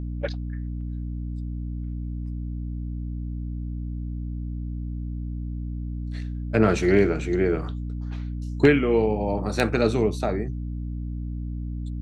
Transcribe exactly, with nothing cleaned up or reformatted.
Eh no, ci credo, ci credo. Quello, ma sempre da solo stavi?